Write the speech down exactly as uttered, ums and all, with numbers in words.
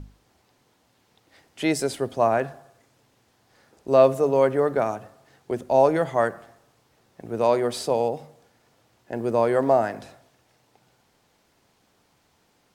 Jesus replied, "Love the Lord your God with all your heart and with all your soul and with all your mind."